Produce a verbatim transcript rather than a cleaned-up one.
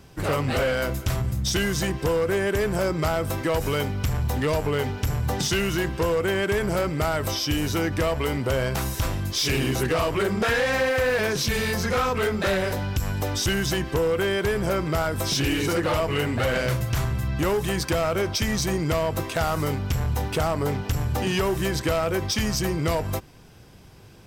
Come here. Susie put it in her mouth, goblin, goblin. Susie put it in her mouth, she's a goblin bear. She's a goblin bear, she's a goblin bear. Susie put it in her mouth, she's a goblin bear. Yogi's got a cheesy knob, come on, come on. Yogi's got a cheesy knob.